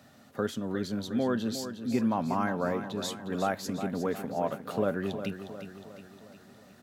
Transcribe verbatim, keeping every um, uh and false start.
Personal reasons, more just getting my mind right, just relaxing, getting away from all the clutter, just deep